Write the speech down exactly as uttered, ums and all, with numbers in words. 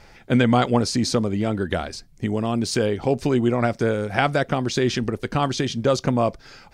and they might want to see some of the younger guys. He went on to say, hopefully we don't have to have that conversation, but if the conversation does come up,